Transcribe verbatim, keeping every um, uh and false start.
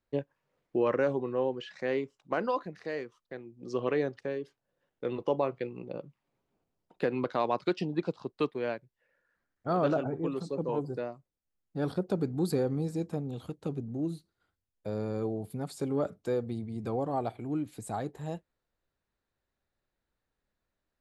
ووراهم ان هو مش خايف، مع انه هو كان خايف، كان ظاهريا خايف، لانه طبعا كان كان ما كان- ما اعتقدش ان دي كانت خطته يعني. اه لا، دخل هي بكل الخطة ثقة باظت. وبتاع. هي الخطة بتبوظ، هي ميزتها ان الخطة بتبوظ. آه وفي نفس الوقت بي بيدوروا على حلول في ساعتها.